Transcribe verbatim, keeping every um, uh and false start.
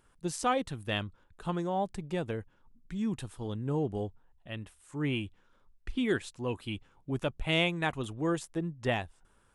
The sight of them coming all together, beautiful and noble and free, pierced Loki with a pang that was worse than death.